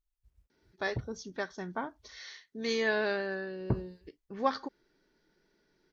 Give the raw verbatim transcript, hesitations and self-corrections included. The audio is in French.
Pas être super sympa, mais euh, voir comment